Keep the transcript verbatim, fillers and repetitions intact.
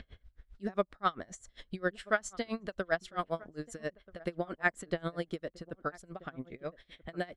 You have a promise. You are trusting that the restaurant won't lose it, that they won't accidentally give it to the person behind you, and that